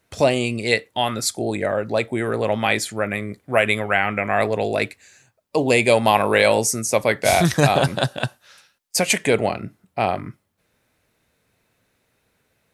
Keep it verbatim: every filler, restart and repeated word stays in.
playing it on the schoolyard like we were little mice running, riding around on our little like Lego monorails and stuff like that. Um, such a good one. Um,